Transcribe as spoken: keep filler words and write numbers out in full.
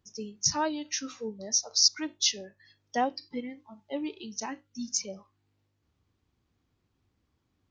the entire truthfulness of Scripture without depending on every exact detail.